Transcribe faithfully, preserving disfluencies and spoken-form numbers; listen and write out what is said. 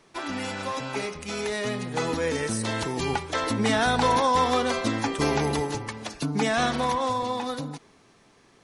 Lo único que quiero ver es tú, mi amor, tú, mi amor.